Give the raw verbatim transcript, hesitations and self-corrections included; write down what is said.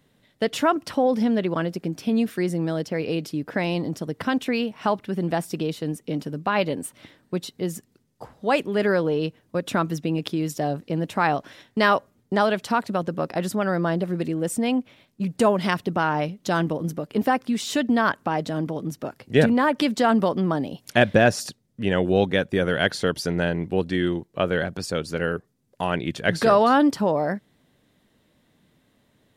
that Trump told him that he wanted to continue freezing military aid to Ukraine until the country helped with investigations into the Bidens, which is quite literally what Trump is being accused of in the trial. Now, now that I've talked about the book, I just want to remind everybody listening, you don't have to buy John Bolton's book. In fact, you should not buy John Bolton's book. Yeah. Do not give John Bolton money. At best, you know, we'll get the other excerpts and then we'll do other episodes that are on each excerpt. Go on tour.